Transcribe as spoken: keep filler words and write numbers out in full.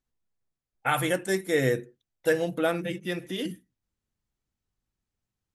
Ah, fíjate que tengo un plan de A T and T